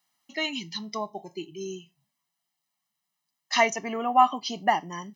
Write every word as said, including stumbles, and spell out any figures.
ก็ยังเห็นทำตัวปกติดีใครจะไปรู้แล้วว่าเขาคิดแบบนั้น